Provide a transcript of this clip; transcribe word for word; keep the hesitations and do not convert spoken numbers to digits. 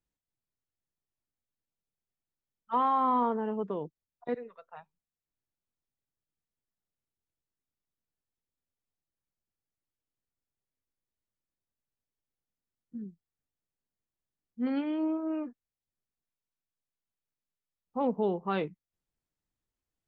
ああ、なるほど。変えるのが大変。うん。うーん。ほうほう、はい。